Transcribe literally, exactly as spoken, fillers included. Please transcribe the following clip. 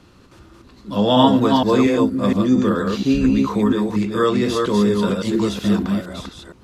Along with William of Newburgh, he recorded the earliest stories of English vampires.